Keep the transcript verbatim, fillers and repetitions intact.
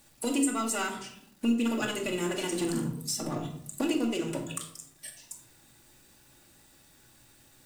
konting sabaw sa, yung pinakabuan natin kanina, lagyan natin siya ng sabaw. Konting-konti lang po.